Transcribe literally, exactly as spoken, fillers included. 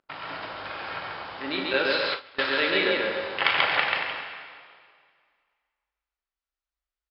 They need this if they need it.